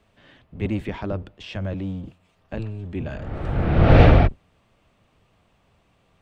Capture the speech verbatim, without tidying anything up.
بريف حلب الشمالي البلاد.